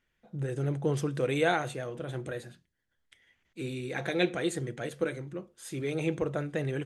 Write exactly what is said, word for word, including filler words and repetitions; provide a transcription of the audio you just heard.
desde una consultoría hacia otras empresas. Y acá en el país, en mi país, por ejemplo, si bien es importante a nivel